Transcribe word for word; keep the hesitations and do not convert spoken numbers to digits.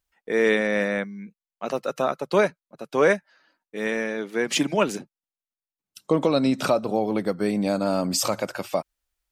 אתה, אתה, אתה טועה, אתה טועה, והם שילמו על זה. קודם כל אני איתך דרור לגבי עניין המשחק התקפה.